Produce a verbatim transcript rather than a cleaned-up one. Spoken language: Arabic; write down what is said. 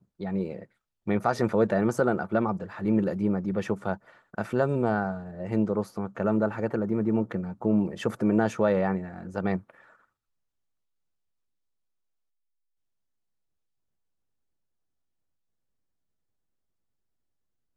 يعني ما ينفعش نفوتها. يعني مثلا افلام عبد الحليم القديمه دي بشوفها، افلام آه، هند رستم، الكلام ده، الحاجات القديمه دي ممكن اكون شفت منها شويه يعني زمان.